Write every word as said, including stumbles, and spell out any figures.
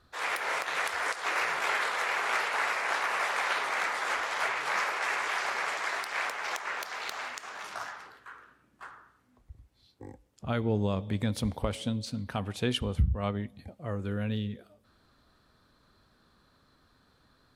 I will uh, begin some questions and conversation with Robbie. Are there any